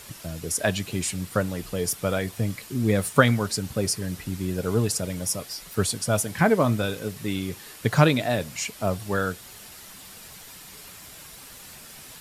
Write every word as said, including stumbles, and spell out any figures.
uh, this education-friendly place. But I think we have frameworks in place here in P V that are really setting us up for success and kind of on the the, the cutting edge of where